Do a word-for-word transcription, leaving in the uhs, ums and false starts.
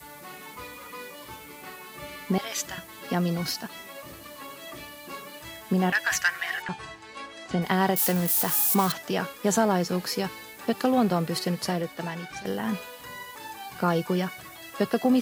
Merestä ja minusta. Minä rakastan merta, sen äärettömyyttä, mahtia ja salaisuuksia, jotka luonto on pystynyt säilyttämään itsellään. Kaikuja, jotka kumittavat